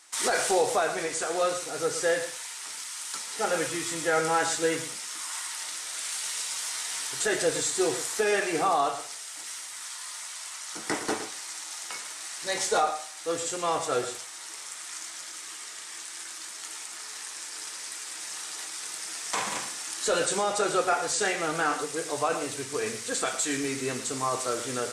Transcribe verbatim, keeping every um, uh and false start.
About four or five minutes that was, as I said. It's kind of reducing down nicely. Potatoes are still fairly hard. Next up, those tomatoes. So the tomatoes are about the same amount of, of onions we put in, just like two medium tomatoes, you know.